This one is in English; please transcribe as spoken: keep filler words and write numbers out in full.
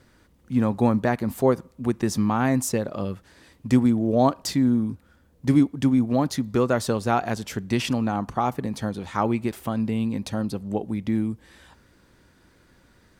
you know, going back and forth with this mindset of, do we want to, do we, do we want to build ourselves out as a traditional nonprofit in terms of how we get funding, in terms of what we do?